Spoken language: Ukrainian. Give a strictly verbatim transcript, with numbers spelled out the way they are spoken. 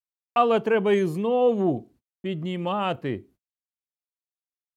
Але треба їх знову піднімати.